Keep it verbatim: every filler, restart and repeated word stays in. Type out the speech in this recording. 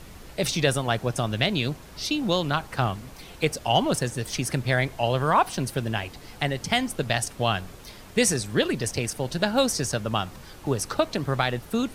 If she doesn't like what's on the menu, she will not come. It's almost as if she's comparing all of her options for the night and attends the best one. This is really distasteful to the hostess of the month, who has cooked and provided food